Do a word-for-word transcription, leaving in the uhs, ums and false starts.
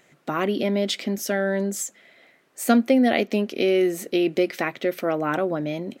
body image concerns. Something that I think is a big factor for a lot of women